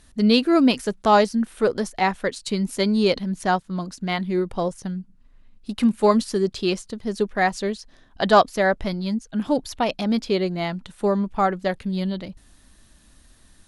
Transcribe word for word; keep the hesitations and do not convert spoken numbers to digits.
The Negro makes a thousand fruitless efforts to insinuate himself amongst men who repulse him. He conforms to the taste of his oppressors, adopts their opinions, and hopes by imitating them to form a part of their community.